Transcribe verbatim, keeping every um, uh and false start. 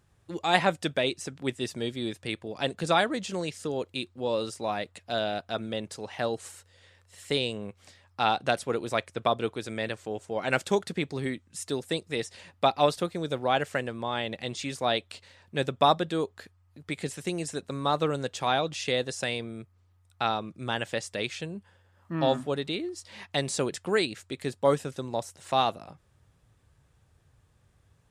I have debates with this movie with people, and because I originally thought it was like a, a mental health thing. Uh, that's what it was like. The Babadook was a metaphor for. And I've talked to people who still think this, but I was talking with a writer friend of mine, and she's like, no, the Babadook, because the thing is that the mother and the child share the same um, manifestation mm. of what it is. And so it's grief because both of them lost the father.